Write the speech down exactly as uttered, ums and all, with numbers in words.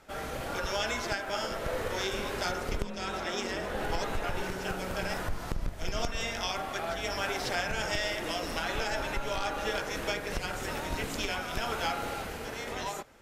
पंजवानी साहिबा कोई तारुफ की मोहताज नहीं है, बहुत पुरानी सोशल वर्कर है इन्होंने, और बच्ची हमारी शायरा है और नाइला है। मैंने जो आज अजीज भाई के साथ मैंने विजिट किया मीना बाजार